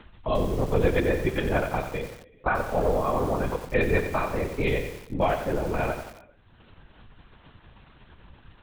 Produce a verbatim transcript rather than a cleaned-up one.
সকলে ভেবে ডিফেন্ডার আছে, তারপরও আমার মনে হচ্ছে যে তাদেরকে বার্সেলোনার